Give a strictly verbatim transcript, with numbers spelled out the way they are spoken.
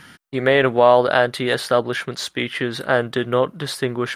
He made wild anti-establishment speeches and did not distinguish